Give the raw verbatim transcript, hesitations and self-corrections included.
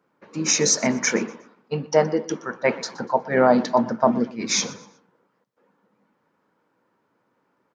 fictitious entry, intended to protect the copyright of the publication.